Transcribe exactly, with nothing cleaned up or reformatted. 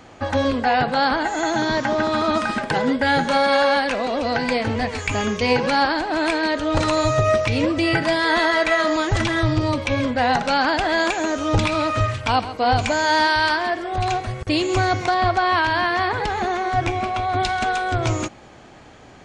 குந்தவாரோ கந்தவாரோ என்ன தந்தேவாரோ இந்திரா ரமணமு குந்தவாரோ அப்பவாரோ திம்மப்பவாரோ